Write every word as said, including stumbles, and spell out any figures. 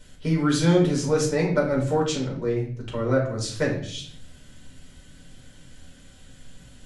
He resumed his listening, but unfortunately, the toilet was finished.